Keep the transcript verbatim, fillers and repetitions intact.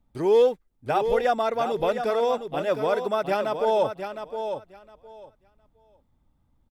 ધ્રુવ, ડાફોડિયા મારવાનું બંધ કરો અને વર્ગમાં ધ્યાન આપો.